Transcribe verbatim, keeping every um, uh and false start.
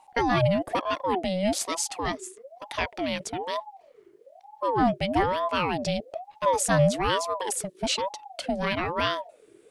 The line of equipment would be useless to us, the captain answered me. We won't be going very deep, and the sun's rays will be sufficient to light our way.